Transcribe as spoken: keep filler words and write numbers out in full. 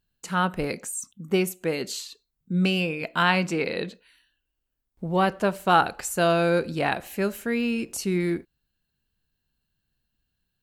topics. This bitch, me, I did. What the fuck? So yeah, feel free to